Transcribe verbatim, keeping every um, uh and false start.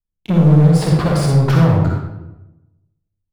Immunosuppressant drug.